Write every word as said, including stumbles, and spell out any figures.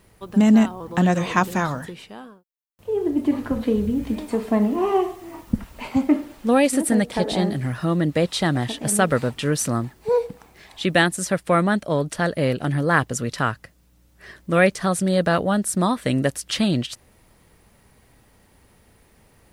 minute, another half hour. Hey, look at typical baby. You think it's so funny? Lori sits in the kitchen in her home in Beit Shemesh, a suburb of Jerusalem. She bounces her four-month-old Tal El on her lap as we talk. Lori tells me about one small thing that's changed.